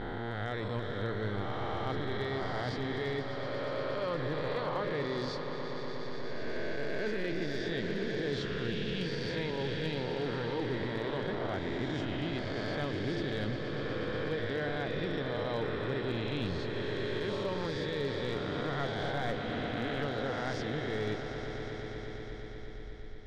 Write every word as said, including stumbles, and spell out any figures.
Howdy, don't ever. Hospital gauge, hospital gauge. Oh, the heart rate is. Doesn't make any sense. You just repeat the same old thing over and over again. They don't think about it. They just repeat it because it sounds good to them. But they're not thinking about what it really means. If someone says that you don't have to fight, you don't have to look at it.